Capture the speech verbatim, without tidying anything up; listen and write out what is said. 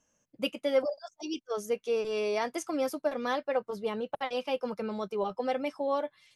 De que te dé buenos hábitos, de que antes comía supermal, pero, pues, vi a mi pareja y como que me motivó a comer mejor.